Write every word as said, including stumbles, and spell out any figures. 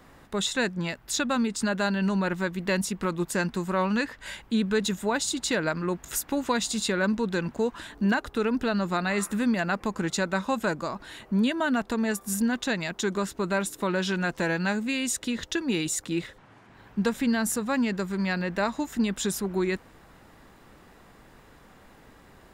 Pośrednie trzeba mieć nadany numer w ewidencji producentów rolnych i być właścicielem lub współwłaścicielem budynku, na którym planowana jest wymiana pokrycia dachowego. Nie ma natomiast znaczenia, czy gospodarstwo leży na terenach wiejskich czy miejskich. Dofinansowanie do wymiany dachów nie przysługuje